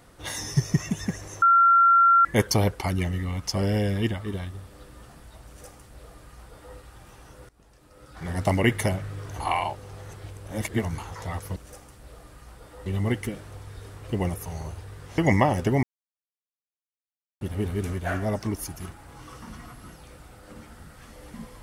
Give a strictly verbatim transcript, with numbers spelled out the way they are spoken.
Esto es España, amigo. Esto es... Mira, mira, mira. Una gata morisca. Oh. Es que quiero más. Mira, morisca. Qué buenas son. Tengo más, tengo más. Mira, mira, mira, mira. Ahí va la pelucita, tío.